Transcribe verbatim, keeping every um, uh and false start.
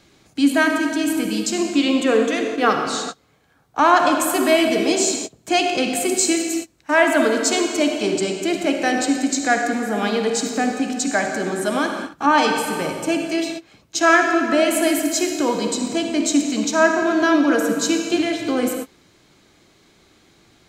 Bizden teki istediği için birinci öncül yanlış. A eksi B demiş. Tek eksi çift her zaman için tek gelecektir. Tekten çifti çıkarttığımız zaman ya da çiftten teki çıkarttığımız zaman A eksi B tektir. Çarpı B sayısı çift olduğu için tekle çiftin çarpımından burası çift gelir. Dolayısıyla